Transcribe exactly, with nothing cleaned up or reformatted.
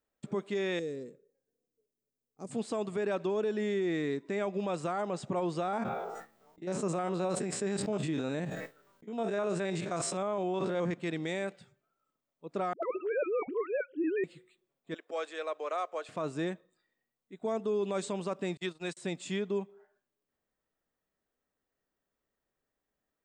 Porque a função do vereador, ele tem algumas armas para usar e essas armas elas têm que ser respondidas, né? E uma delas é a indicação, outra é o requerimento, outra arma que ele pode elaborar, pode fazer. E quando nós somos atendidos nesse sentido,